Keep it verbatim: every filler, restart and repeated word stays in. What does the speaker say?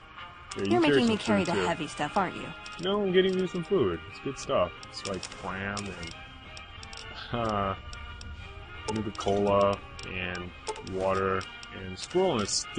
Yeah, you You're making me carry the too. heavy stuff, aren't you? No, I'm getting you some food. It's good stuff. It's like clam and uh, Nuka-Cola and water, and Squirrel is